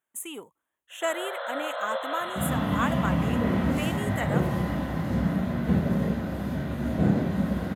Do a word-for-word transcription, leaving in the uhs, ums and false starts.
C O શરીર અને આત્માની સંભાળ માટે તેની તરફ